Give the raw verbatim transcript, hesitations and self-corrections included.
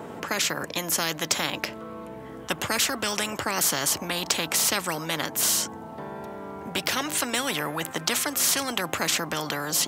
Pressure inside the tank. The pressure building process may take several minutes. Become familiar with the different cylinder pressure builders